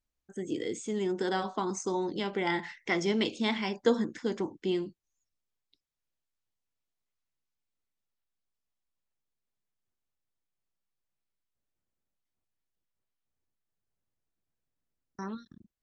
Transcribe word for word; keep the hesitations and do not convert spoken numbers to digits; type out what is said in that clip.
自己的心灵得到放松，要不然感觉每天还都很特种兵。啊。